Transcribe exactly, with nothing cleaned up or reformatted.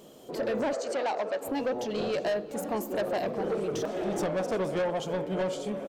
Właściciela obecnego, czyli Tyską Strefę Ekonomiczną. I co, miasto rozwiało Wasze wątpliwości?